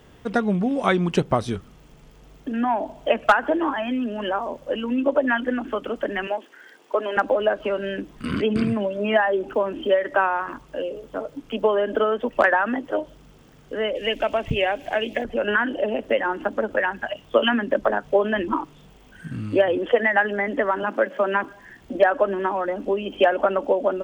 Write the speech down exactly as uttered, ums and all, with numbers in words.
Tacumbú hay mucho espacio. No, espacio no hay en ningún lado. El único penal que nosotros tenemos con una población disminuida y con cierta eh, tipo dentro de sus parámetros de, de capacidad habitacional es Esperanza, pero Esperanza es solamente para condenados. Mm. Y ahí generalmente van las personas ya con una orden judicial cuando cuando